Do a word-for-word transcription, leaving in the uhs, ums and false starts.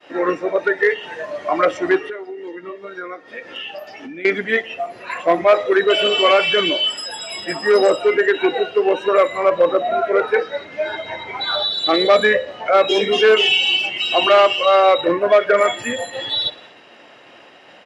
পৌরসভা থেকে আমরা শুভেচ্ছা এবং অভিনন্দন জানাচ্ছি। নির্ভীক সংবাদ পরিবেশন করার জন্য তৃতীয় বর্ষ থেকে চতুর্থ বর্ষরে আপনারা পদার্পণ করেছেন। সাংবাদিক বন্ধুদের আমরা ধন্যবাদ জানাচ্ছি।